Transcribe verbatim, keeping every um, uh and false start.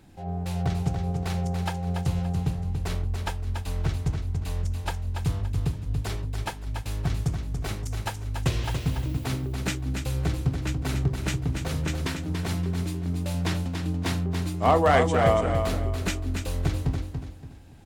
All right, All right y'all. y'all.